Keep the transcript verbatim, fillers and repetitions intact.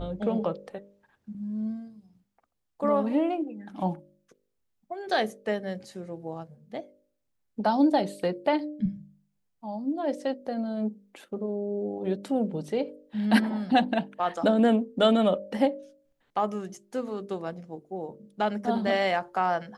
어, 그런 어. 것 같아. 음. 그럼 너 힐링, 어. 혼자 있을 때는 주로 뭐 하는데? 나 혼자 있을 때? 응. 어, 혼자 있을 때는 주로 유튜브 보지? 음, 맞아. 너는, 너는 어때? 나도 유튜브도 많이 보고 나는 근데 약간